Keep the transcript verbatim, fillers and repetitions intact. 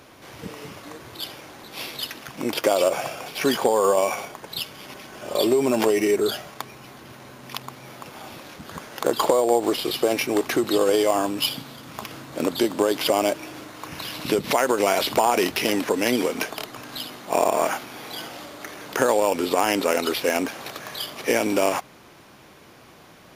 It's got a three-core uh, aluminum radiator. Got coil-over suspension with tubular A-arms and the big brakes on it. The fiberglass body came from England. Uh, parallel designs, I understand. And uh,